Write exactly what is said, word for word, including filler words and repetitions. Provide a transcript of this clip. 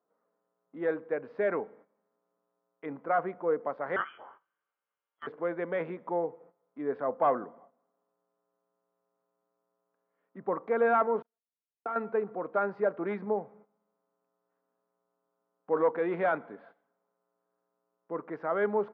y el tercero en tráfico de pasajeros después de México y de Sao Paulo. ¿Y por qué le damos tanta importancia al turismo? Por lo que dije antes, porque sabemos